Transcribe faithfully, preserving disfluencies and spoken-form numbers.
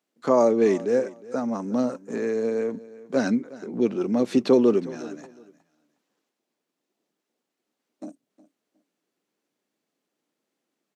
kahveyle, tamam mı, ee, ben bu duruma fit olurum yani.